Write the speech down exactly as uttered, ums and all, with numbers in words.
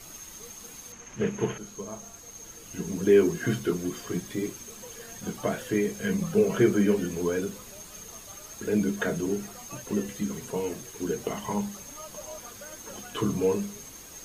Mais pour ce soir, je voulais juste vous souhaiter de passer un bon réveillon de Noël, plein de cadeaux pour les petits enfants, pour les parents, pour tout le monde.